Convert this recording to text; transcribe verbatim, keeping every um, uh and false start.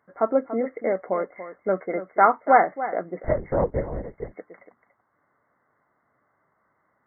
public use airport located southwest of the Central Business District.